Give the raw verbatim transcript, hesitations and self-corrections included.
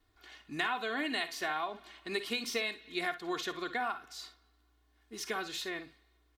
Now they're in exile, and the king's saying, you have to worship other gods. These gods are saying,